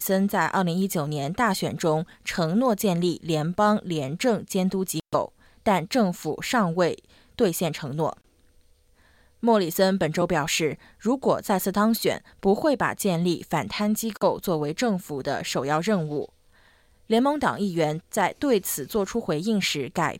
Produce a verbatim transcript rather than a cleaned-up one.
森在二零一九年大选中承诺建立联邦廉政监督机构，但政府尚未兑现承诺。莫里森本周表示，如果再次当选，不会把建立反贪机构作为政府的首要任务。联盟党议员在对此做出回应时改